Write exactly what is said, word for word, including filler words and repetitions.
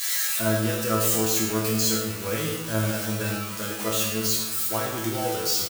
and yet they'll force you to work in a certain way, uh, and then, then the question is, why do we do all this?